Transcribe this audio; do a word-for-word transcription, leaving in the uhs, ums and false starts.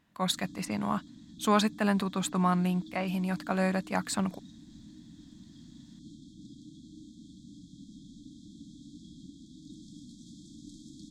kosketti sinua. Suosittelen tutustumaan linkkeihin, jotka löydät jakson ku-